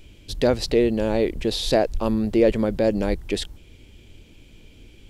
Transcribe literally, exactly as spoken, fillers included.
I was devastated, and I just sat on the edge of my bed and I just